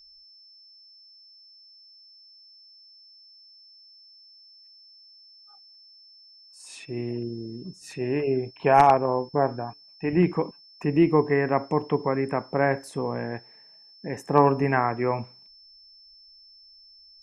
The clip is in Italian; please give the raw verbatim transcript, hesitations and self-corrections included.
Sì, sì, chiaro. Guarda, ti dico, ti dico che il rapporto qualità-prezzo è, è straordinario.